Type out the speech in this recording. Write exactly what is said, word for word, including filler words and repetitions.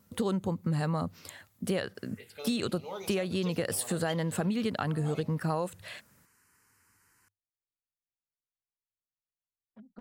Turnpumpenhammer, der, die oder derjenige es für seinen Familienangehörigen kauft,